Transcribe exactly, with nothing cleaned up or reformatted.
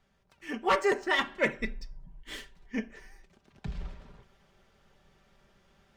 What just happened?